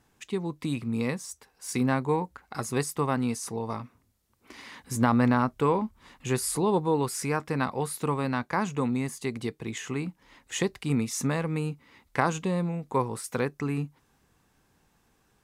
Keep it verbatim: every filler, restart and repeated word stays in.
návštevu tých miest, synagóg a zvestovanie slova. Znamená to, že slovo bolo siaté na ostrove na každom mieste, kde prišli, všetkými smermi, každému, koho stretli,